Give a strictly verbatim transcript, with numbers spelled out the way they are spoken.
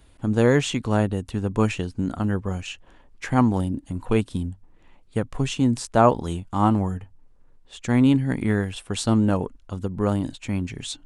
From there she glided through the bushes and underbrush, trembling and quaking, yet pushing stoutly onward, straining her ears for some note of the brilliant strangers.